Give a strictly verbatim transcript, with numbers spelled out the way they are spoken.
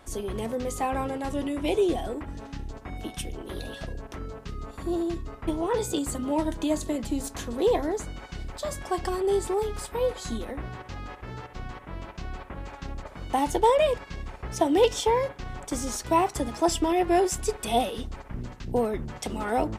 so you never miss out on another new video featuring me, I hope. If you want to see some more of D S Fan two's careers, just click on these links right here. That's about it. So make sure to subscribe to the Plush Mario Bros today, or tomorrow,